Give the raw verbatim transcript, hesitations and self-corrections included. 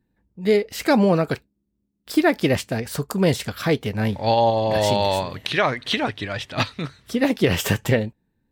で、しかもなんか、キラキラした側面しか描いてないらしいんですね。ああ、キラ、キラキラしたキラキラしたって、